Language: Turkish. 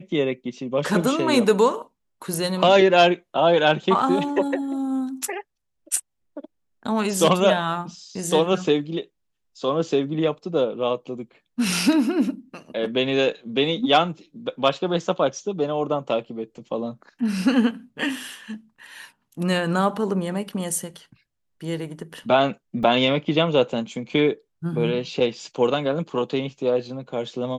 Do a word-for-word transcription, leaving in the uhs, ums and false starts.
diyerek geçir. Başka bir Kadın şey mıydı yok. bu? Kuzenim. Hayır er, hayır erkekti. Aa, ama üzücü Sonra ya. sonra Üzüldüm. sevgili sonra sevgili yaptı da rahatladık. E, beni de beni yan başka bir hesap açtı. Beni oradan takip etti falan. Ne, ne yapalım, yemek mi yesek? Bir yere gidip. Ben ben yemek yiyeceğim zaten çünkü Hı hı. böyle şey spordan geldim protein ihtiyacını karşılamam